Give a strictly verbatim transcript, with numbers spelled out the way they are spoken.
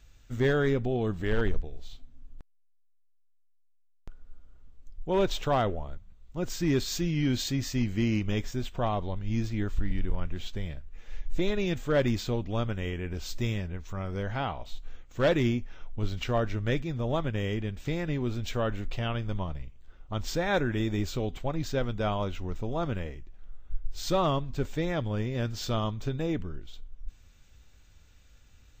variable or variables? Well, let's try one. Let's see if C U C C V makes this problem easier for you to understand. Fannie and Freddie sold lemonade at a stand in front of their house. Freddie was in charge of making the lemonade, and Fannie was in charge of counting the money. On Saturday, they sold twenty-seven dollars worth of lemonade, some to family and some to neighbors.